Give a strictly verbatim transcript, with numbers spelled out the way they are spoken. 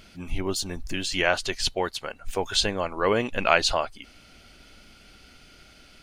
He was an enthusiastic sportsman, focusing on rowing and ice hockey.